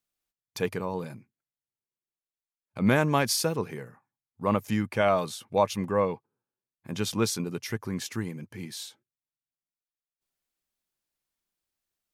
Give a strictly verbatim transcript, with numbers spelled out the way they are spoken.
Take it all in. A man might settle here, run a few cows, watch them grow, and just listen to the trickling stream in peace.